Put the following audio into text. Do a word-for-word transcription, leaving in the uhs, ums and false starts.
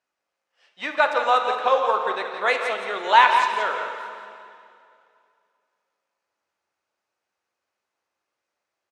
You've got to love the coworker that grates on your last nerve.